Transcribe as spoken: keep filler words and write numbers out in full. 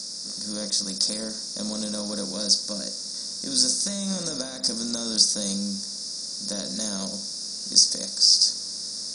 who actually care and want to know what it was, but it was a thing on the back of another thing that now is fixed.